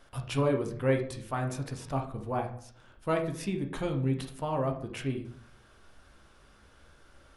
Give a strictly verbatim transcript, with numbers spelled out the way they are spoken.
Our joy was great to find such a stock of wax, for I could see the comb reached far up the tree.